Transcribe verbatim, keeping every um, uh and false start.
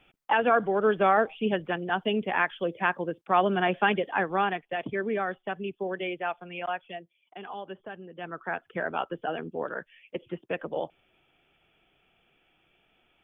as our borders are, she has done nothing to actually tackle this problem. And I find it ironic that here we are seventy-four days out from the election, and all of a sudden the Democrats care about the southern border. It's despicable.